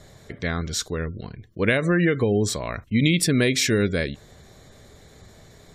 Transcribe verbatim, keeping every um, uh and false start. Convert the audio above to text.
down to square one. Whatever your goals are, you need to make sure that